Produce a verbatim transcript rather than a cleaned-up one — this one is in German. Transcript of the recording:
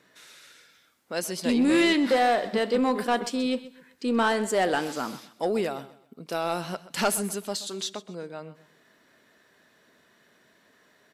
Weiß ich, die Mühlen der, der Demokratie, die malen sehr langsam. Oh ja, und da, da sind sie fast schon stocken gegangen.